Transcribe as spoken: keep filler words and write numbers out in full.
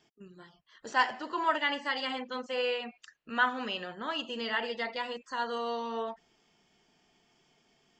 Vale. O sea, ¿tú cómo organizarías entonces más o menos, ¿no? Itinerario, ya que has estado.